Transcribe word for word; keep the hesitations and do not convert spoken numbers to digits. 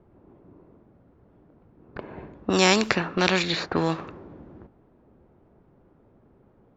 нянька на рождество